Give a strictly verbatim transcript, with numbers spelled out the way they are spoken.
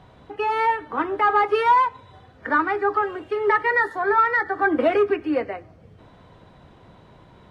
ঘন্টা বাজিয়ে গ্রামে যখন মিটিং ডাকে না ষোলো আনা তখন ঢেড়ি পিটিয়ে দেয়।